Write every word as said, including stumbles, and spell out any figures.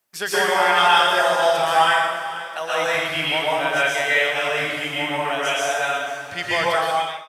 Things are going on out there all the time. L A P D won't investigate. L A P D won't arrest them. People are talking.